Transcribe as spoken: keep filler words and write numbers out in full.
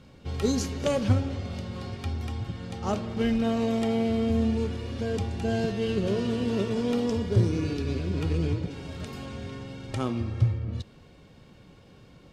इस तरह अपना मुक़द्दर हो गए हम।